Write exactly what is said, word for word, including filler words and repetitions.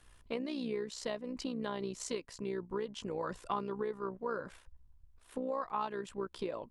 In the year seventeen ninety-six, near Bridgnorth on the River Wherfe, four otters were killed.